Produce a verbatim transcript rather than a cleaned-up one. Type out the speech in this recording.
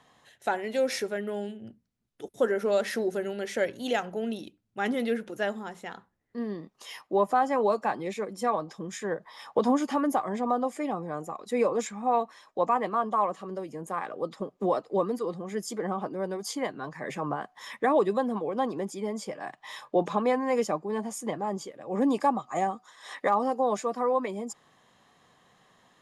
反正就十分钟，或者说十五分钟的事儿，一两公里完全就是不在话下。嗯，我发现我感觉是，你像我的同事，我同事他们早上上班都非常非常早，就有的时候我八点半到了，他们都已经在了。我同我我们组的同事基本上很多人都是七点半开始上班，然后我就问他们，我说那你们几点起来？我旁边的那个小姑娘她四点半起来，我说你干嘛呀？然后她跟我说，她说我每天